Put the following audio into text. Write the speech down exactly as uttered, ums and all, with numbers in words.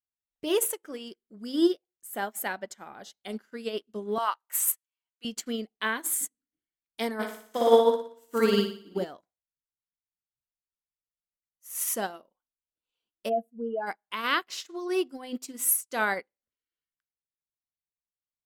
Basically, we self-sabotage and create blocks between us and our full free will. So, if we are actually going to start